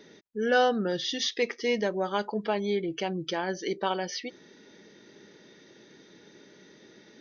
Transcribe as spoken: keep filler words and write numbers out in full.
L'homme suspecté d'avoir accompagné les kamikazes est par la suite